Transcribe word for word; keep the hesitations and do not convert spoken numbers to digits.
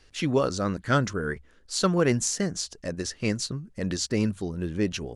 She was, on the contrary, somewhat incensed at this handsome and disdainful individual,